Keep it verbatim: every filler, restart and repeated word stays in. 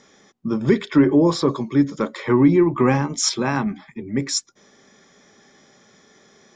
The victory also completed a career Grand Slam in mixed.